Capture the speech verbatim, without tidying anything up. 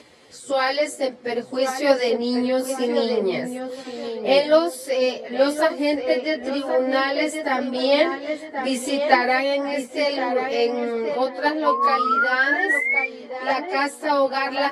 sexuales en perjuicio de niños y niñas. En los, eh, los agentes de tribunales también visitarán en, este, en otras localidades la casa hogar, la